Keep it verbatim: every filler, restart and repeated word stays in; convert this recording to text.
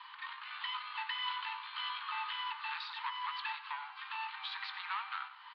This is what puts people six feet under.